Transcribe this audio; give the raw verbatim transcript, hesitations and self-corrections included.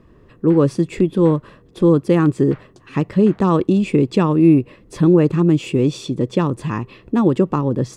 如果是去做做这样子，还可以到医学教育成为他们学习的教材，那我就把我的